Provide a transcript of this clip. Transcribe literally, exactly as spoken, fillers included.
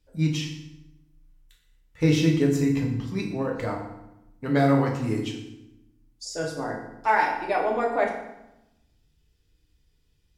each patient gets a complete workout, no matter what the age. So smart. All right, you got one more question.